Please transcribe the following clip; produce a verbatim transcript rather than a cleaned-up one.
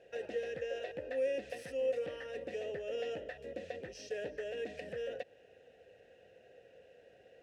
عجلة وبسرعة جوا وشبكها